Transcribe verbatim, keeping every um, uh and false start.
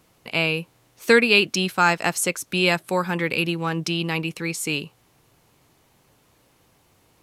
A. thirty-eight D five F six B F four eighty-one D ninety-three C.